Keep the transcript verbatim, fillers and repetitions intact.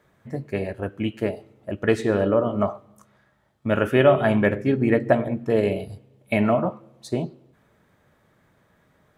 que replique el precio del oro, no. Me refiero a invertir directamente en oro, ¿sí?